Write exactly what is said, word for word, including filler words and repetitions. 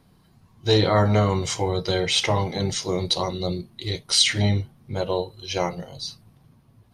They are known for their strong influence on the extreme metal genres.